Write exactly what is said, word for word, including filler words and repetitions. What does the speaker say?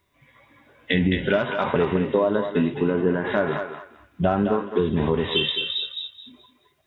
El disfraz aparece en todas las películas de la saga, dando los mejores sustos.